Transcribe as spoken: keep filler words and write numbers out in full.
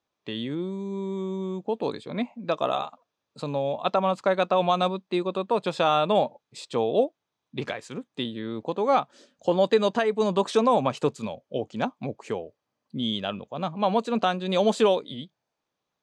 ていうことでしょうね。だからその頭の使い方を学ぶっていうことと著者の主張を理解するっていうことがこの手のタイプの読書のまあ一つの大きな目標になるのかな。まあもちろん単純に面白い